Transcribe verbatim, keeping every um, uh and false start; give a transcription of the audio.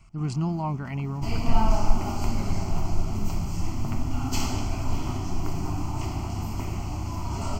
There was no longer any room for doubt.